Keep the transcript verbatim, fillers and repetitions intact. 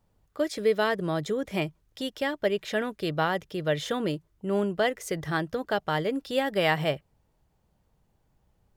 कुछ विवाद मौजूद हैं कि क्या परीक्षणों के बाद के वर्षों में नूर्नबर्ग सिद्धांतों का पालन किया गया है।